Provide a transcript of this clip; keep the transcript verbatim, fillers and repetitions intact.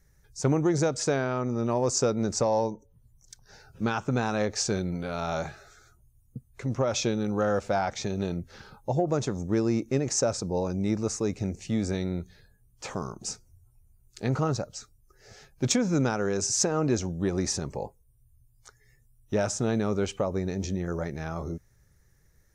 Someone brings up sound, and then all of a sudden it's all mathematics and uh, compression and rarefaction and a whole bunch of really inaccessible and needlessly confusing terms and concepts. The truth of the matter is, sound is really simple. Yes, and I know there's probably an engineer right now who